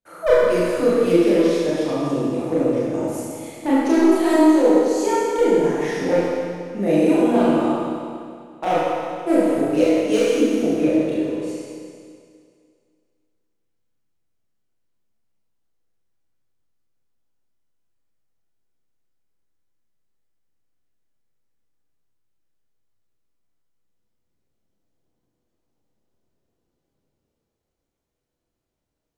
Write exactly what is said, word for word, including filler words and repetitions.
特别特别正式的场景也会有这个东西，但中餐就相对来说没有那么呃不普遍，也挺普遍的这个东西。